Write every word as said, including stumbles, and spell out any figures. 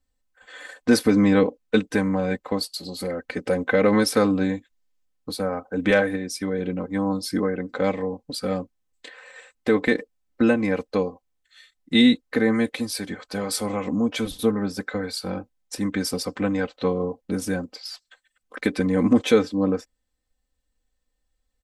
Después miro el tema de costos, o sea, qué tan caro me sale, o sea, el viaje, si voy a ir en avión, si voy a ir en carro, o sea, tengo que planear todo. Y créeme que en serio te vas a ahorrar muchos dolores de cabeza si empiezas a planear todo desde antes, porque he tenido muchas malas.